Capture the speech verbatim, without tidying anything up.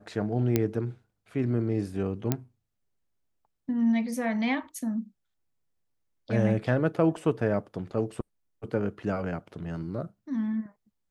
Akşam onu yedim. Filmimi izliyordum. Hmm, ne güzel. Ne yaptın? Ee, Yemek. kendime tavuk sote yaptım. Tavuk sote ve pilav yaptım yanına. Hmm.